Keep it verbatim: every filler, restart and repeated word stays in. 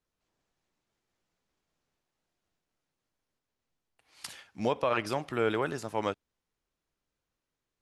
Moi, par exemple, les, ouais, les informations